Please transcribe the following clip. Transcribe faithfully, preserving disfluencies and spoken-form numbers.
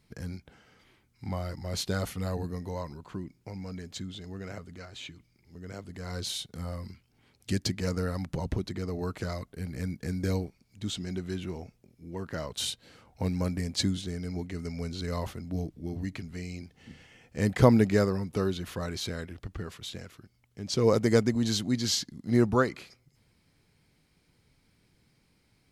And my my staff and I, we're going to go out and recruit on Monday and Tuesday, and we're going to have the guys shoot. We're going to have the guys um, get together. I'm, I'll put together a workout, and, and, and they'll do some individual workouts on Monday and Tuesday, and then we'll give them Wednesday off, and we'll we'll reconvene and come together on Thursday, Friday, Saturday to prepare for Stanford. And so I think I think we just we just need a break.